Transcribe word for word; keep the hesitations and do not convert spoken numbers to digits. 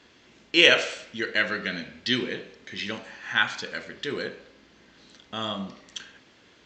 if you're ever going to do it, because you don't have to ever do it, um,